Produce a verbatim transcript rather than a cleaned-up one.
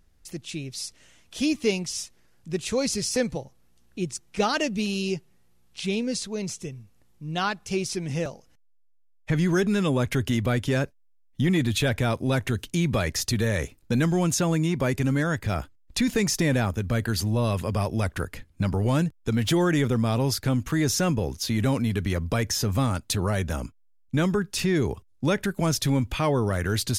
the Chiefs. Key thinks the choice is simple. It's got to be Jameis Winston, not Taysom Hill. Have you ridden an electric e-bike yet? You need to check out Lectric E-Bikes today, the number one selling e-bike in America. Two things stand out that bikers love about Lectric. Number one, the majority of their models come pre-assembled, so you don't need to be a bike savant to ride them. Number two, Lectric wants to empower riders to